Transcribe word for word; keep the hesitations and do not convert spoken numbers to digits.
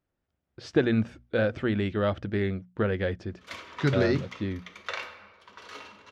still in th- uh, three Liga after being relegated. Good um, league. A few